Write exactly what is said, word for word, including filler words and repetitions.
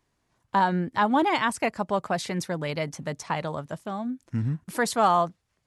Um, I want to ask a couple of questions related to the title of the film. Mm-hmm. First of all,